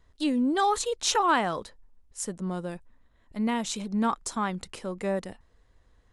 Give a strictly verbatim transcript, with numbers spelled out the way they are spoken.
"You naughty child!" said the mother, and now she had not time to kill Gerda.